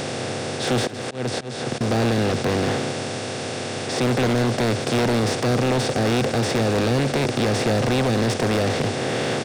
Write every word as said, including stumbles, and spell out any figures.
Sus esfuerzos valen la pena. Simplemente quiero instarlos a ir hacia adelante y hacia arriba en este viaje.